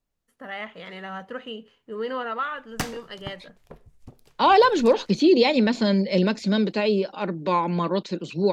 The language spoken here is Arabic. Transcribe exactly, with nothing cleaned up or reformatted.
استريح يعني، لو هتروحي يومين ورا بعض لازم يوم اجازة. اه لا مش بروح كتير، يعني مثلا الماكسيمم بتاعي اربع مرات في الاسبوع.